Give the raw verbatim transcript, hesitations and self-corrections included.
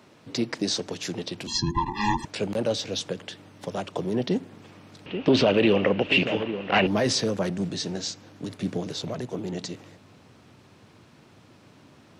take this opportunity to tremendous respect for that community. Those are very honorable people. And myself, I do business with people of the Somali community.